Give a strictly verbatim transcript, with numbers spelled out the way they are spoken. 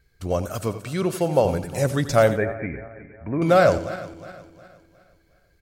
One of a beautiful moment every time they see it. Blue Nile.